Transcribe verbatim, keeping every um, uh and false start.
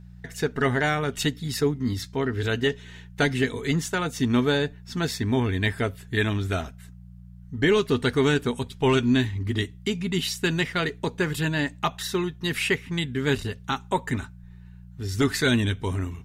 Akce prohrála třetí soudní spor v řadě, takže o instalaci nové jsme si mohli nechat jenom zdát. Bylo to takovéto odpoledne, kdy i když jste nechali otevřené absolutně všechny dveře a okna, vzduch se ani nepohnul.